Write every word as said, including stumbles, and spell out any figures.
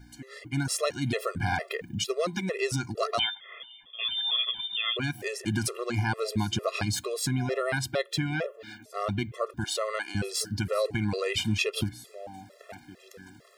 in a slightly different package. The one thing that isn't with is it doesn't really have as much of a high school simulator aspect to it. Uh, a big part of Persona is developing relationships with